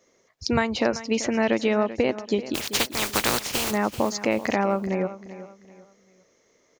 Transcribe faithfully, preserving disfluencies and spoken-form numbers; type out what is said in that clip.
Z manželství se narodilo pět dětí včetně budoucí neapolské královny Joanny.